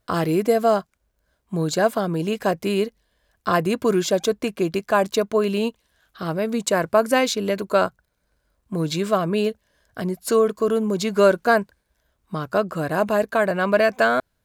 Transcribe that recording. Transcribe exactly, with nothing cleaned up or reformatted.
आरे देवा! म्हज्या फामिलीखातीर "आदिपुरुषा"च्यो तिकेटी काडचे पयलीं हांवें विचारपाक जाय आशिल्लें तुका. म्हजी फामील आनी चड करून म्हजीं घरकान्न म्हाका घराभायर काडना मरे आतां?